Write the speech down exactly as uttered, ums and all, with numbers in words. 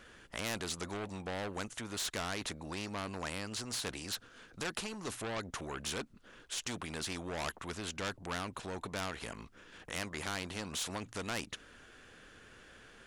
And as the golden ball went through the sky to gleam on lands and cities, there came the frog towards it, stooping as he walked with his dark brown cloak about him, and behind him slunk the knight.